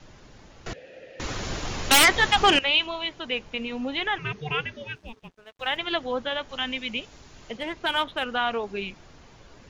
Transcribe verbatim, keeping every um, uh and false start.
मैं तो देखो नई मूवीज तो देखती नहीं हूँ, मुझे ना ना पुरानी मूवीज बहुत पसंद है, पुरानी मतलब बहुत ज्यादा पुरानी भी नहीं, जैसे सन ऑफ सरदार हो गई,